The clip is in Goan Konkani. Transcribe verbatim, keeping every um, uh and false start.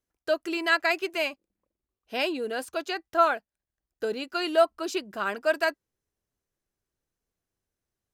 तकली ना काय कितें? हें युनेस्कोचें थळ, तरीकय लोक कशी घाण करतात.